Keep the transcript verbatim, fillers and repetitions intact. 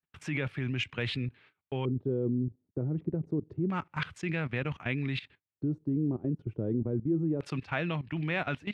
achtziger-Filme sprechen. Und ähm, dann habe ich gedacht, so Thema achtziger wäre doch eigentlich das Ding, mal einzusteigen, weil wir sie ja zum Teil noch, du mehr als ich,